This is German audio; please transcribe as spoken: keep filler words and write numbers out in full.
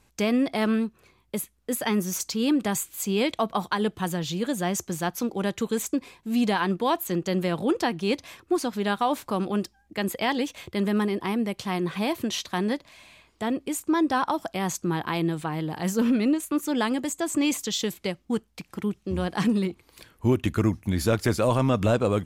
Denn ähm, es ist ein System, das zählt, ob auch alle Passagiere, sei es Besatzung oder Touristen, wieder an Bord sind. Denn wer runtergeht, muss auch wieder raufkommen. Und ganz ehrlich, denn wenn man in einem der kleinen Häfen strandet, dann ist man da auch erst mal eine Weile. Also mindestens so lange, bis das nächste Schiff der Hurtigruten dort anlegt. Hurtigruten, ich sag's jetzt auch einmal, bleib aber